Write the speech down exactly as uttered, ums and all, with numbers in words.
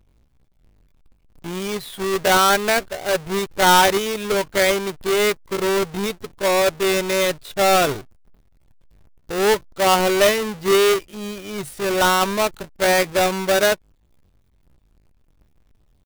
ई सूडानक अधिकारी लोकनि के क्रोधित कऽ देने छल। ओ कहलनि जे ई इस्लामक पैगम्बरक